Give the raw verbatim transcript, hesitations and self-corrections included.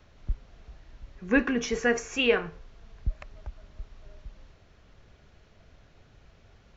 выключи совсем